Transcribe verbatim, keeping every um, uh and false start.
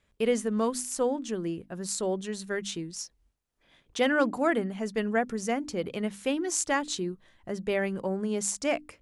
It is the most soldierly of a soldier's virtues. General Gordon has been represented in a famous statue as bearing only a stick.